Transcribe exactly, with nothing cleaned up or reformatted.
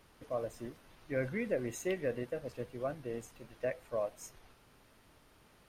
Policy, you agree that we save your data for twenty-one days to detect frauds.